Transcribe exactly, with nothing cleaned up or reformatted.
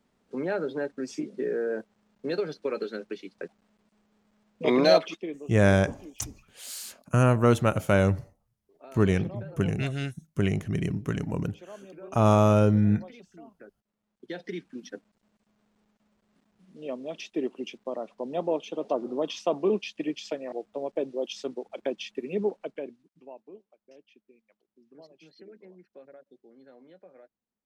У меня должны отключить... Э, мне тоже скоро должны отключить, кстати. У меня... Yeah. Uh, Rose Matafeo. Brilliant, brilliant, mm-hmm. brilliant comedian, brilliant woman. Um, у тебя в три включат. Не, у меня в четыре включат по графику. У меня было вчера так, два часа был, четыре часа не было, потом опять два часа был, опять четыре не был, опять два был, опять четыре не было. Два на сегодня у них по графику, не знаю, у меня по графику.